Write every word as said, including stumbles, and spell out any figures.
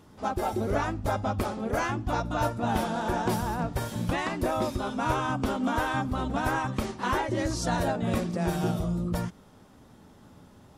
Bend over, mama, mama, mama, I just shut up and down.